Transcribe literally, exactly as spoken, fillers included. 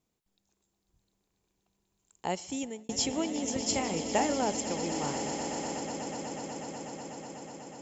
Афина ничего не изучает, дай ласковый мат.